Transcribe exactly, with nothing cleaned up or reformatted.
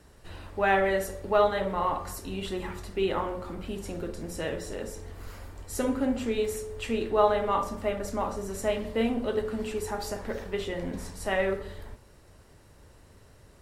whereas well-known marks usually have to be on competing goods and services. Some countries treat well-known marks and famous marks as the same thing, other countries have separate provisions. So